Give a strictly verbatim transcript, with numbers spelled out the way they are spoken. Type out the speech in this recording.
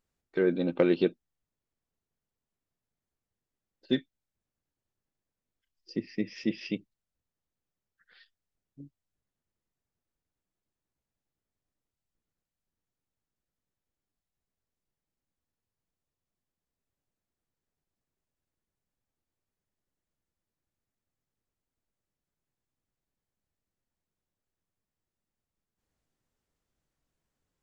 Creo que tienes para elegir. Sí, sí, sí, sí, sí.